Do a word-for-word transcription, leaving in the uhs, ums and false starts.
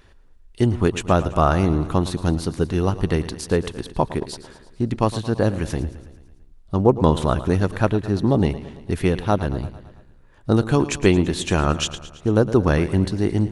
in which, by the by, in consequence of the dilapidated state of his pockets, he deposited everything, and would most likely have carried his money if he had had any, and the coach being discharged, he led the way into the